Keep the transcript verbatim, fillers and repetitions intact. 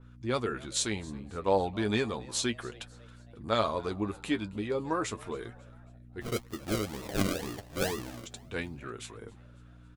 The others, it seemed, had all been in on the secret, and now they would have kidded me unmercifully, except the woman always raged dangerously.